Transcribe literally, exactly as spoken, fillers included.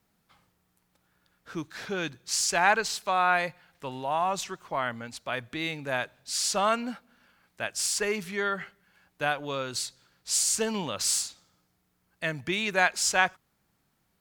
who could satisfy the law's requirements by being that Son, that Savior that was sinless, and be that sacrifice.